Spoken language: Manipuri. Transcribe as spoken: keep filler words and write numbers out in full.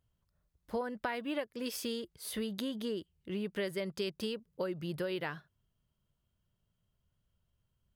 ꯐꯣꯟ ꯄꯥꯏꯕꯤꯔꯛꯂꯤꯁꯤ ꯁ꯭ꯋꯤꯒꯤꯒꯤ ꯔꯤꯄ꯭ꯔꯖꯦꯟꯇꯦꯇꯤꯕ ꯑꯣꯏꯕꯤꯗꯣꯏꯔꯥ?